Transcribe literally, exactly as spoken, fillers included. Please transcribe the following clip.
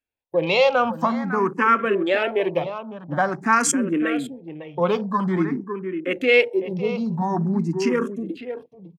o nenan fami dow tabal nyamirgal ngal kasuji nayi o reggodiri e te e jogi gobuji certuɗi